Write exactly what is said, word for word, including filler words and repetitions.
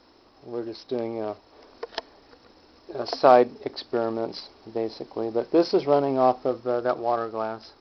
We're just doing a, a side experiments basically, but this is running off of uh, that water glass.